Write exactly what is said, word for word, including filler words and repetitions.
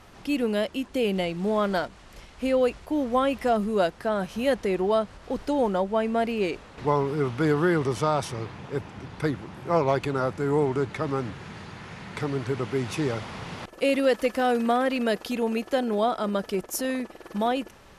ki runga i tēnei moana. He oi ko waikahua ka hia te roa o tōna Waimarie. Well, it would be a real disaster if people, oh, like, you know, if they all did come in, come into the beach here. E rua te kau mārima kiromita noa a Make tū, mai